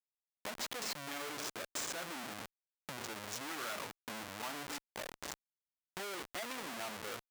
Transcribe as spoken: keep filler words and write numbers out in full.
let's just notice that seventy is a zero in one place. Really, any number